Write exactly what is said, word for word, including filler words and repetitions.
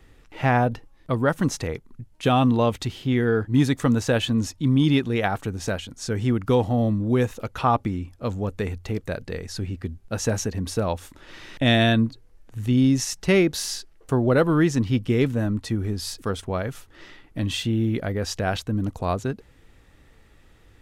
had a reference tape. John loved to hear music from the sessions immediately after the sessions. So he would go home with a copy of what they had taped that day so he could assess it himself. And these tapes, for whatever reason, he gave them to his first wife, and she, I guess, stashed them in the closet.